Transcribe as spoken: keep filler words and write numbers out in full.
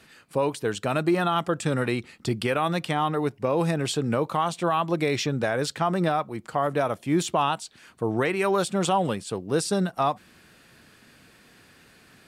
Folks, there's going to be an opportunity to get on the calendar with Bo Henderson, no cost or obligation. That is coming up. We've carved out a few spots for radio listeners only, so listen up.